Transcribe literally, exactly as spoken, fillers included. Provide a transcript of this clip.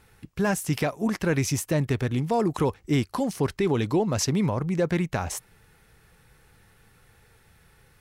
Plastica ultra resistente per l'involucro e confortevole gomma semimorbida per i tasti.